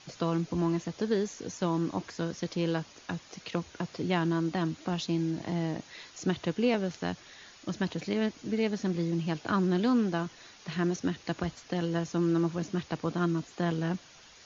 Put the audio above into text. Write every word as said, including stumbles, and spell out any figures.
storm på många sätt och vis, som också ser till att, att, kropp, att hjärnan dämpar sin eh, smärtupplevelse. Och smärtupplevelsen blir ju en helt annorlunda. Det här med smärta på ett ställe som när man får smärta på ett annat ställe.